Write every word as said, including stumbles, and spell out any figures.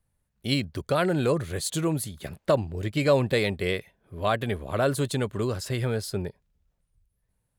ఈ దుకాణంలో rest rooms ఎంత మురికిగా ఉంటాయంటే, వాటిని వాడాల్సి వచ్చినప్పుడు అసహ్యమేస్తుంది.